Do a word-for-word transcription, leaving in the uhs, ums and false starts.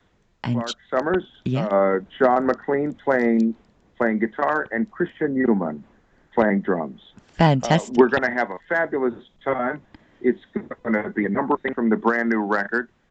And Clark Summers, yeah. uh, John McLean playing playing guitar, and Christian Newman playing drums. Fantastic. Uh, we're going to have a fabulous time. It's going to be a number of things from the brand new record.